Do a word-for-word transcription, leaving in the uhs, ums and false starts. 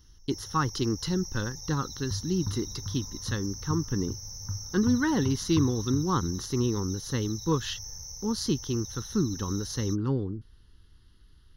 Its fighting temper doubtless leads it to keep its own company, and we rarely see more than one singing on the same bush or seeking for food on the same lawn.